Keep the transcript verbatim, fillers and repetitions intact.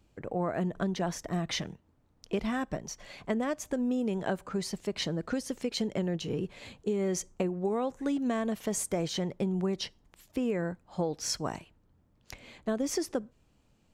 or an unjust action. It happens. And that's the meaning of crucifixion. The crucifixion energy is a worldly manifestation in which fear holds sway. Now, this is the